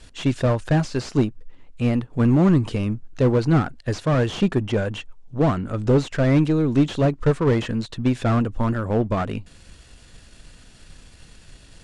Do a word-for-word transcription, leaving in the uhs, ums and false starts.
she fell fast asleep, and when morning came, there was not, as far as she could judge, one of those triangular leech-like perforations to be found upon her whole body.